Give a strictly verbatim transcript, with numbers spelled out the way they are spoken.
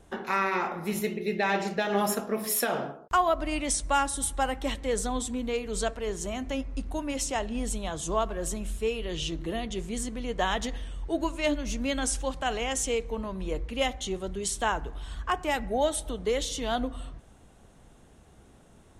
a visibilidade da nossa profissão. Ao abrir espaços para que artesãos mineiros apresentem e comercializem as obras em feiras de grande visibilidade, o governo de Minas fortalece a economia criativa do estado. Até agosto deste ano,